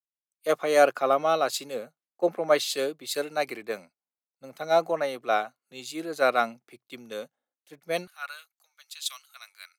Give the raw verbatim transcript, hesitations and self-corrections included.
F I R खालामालासिनो कमप्रमाइससो बिसोर नागिरदों। नोंथाङा गनायोब्ला नैजि रोजा रां भिक्टिमनो ट्रिटमेन्ट आरो कम्पेनसेसन होनांगोन।